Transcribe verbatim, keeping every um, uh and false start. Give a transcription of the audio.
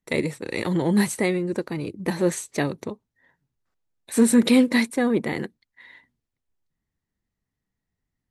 たいですね。あの、同じタイミングとかに出さしちゃうと。そうそう、喧嘩しちゃうみたいな。